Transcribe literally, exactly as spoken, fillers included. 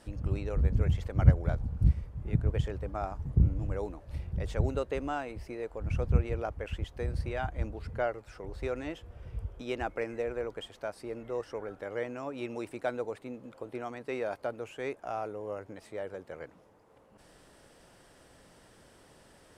incluidos dentro del sistema regulado. Yo creo que es el tema número uno. El segundo tema incide con nosotros y es la persistencia en buscar soluciones y en aprender de lo que se está haciendo sobre el terreno y ir modificando continuamente y adaptándose a las necesidades del terreno.